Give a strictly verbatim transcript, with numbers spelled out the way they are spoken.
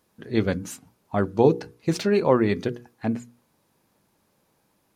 events are both history-oriented and